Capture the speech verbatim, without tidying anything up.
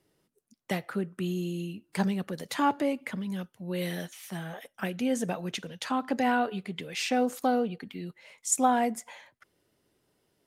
That could be coming up with a topic, coming up with uh, ideas about what you're going to talk about. You could do a show flow, you could do slides.